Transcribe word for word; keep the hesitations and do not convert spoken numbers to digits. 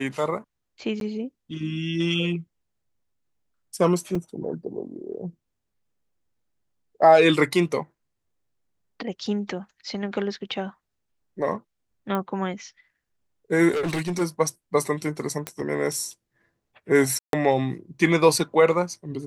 guitarra. Sí, sí, sí. Y se llama este instrumento, me olvidé. Ah, el requinto, Requinto. Sí, nunca lo he escuchado. ¿no? No, ¿cómo es? El, el requinto es bas- bastante interesante también. Es, es como, tiene doce cuerdas en vez de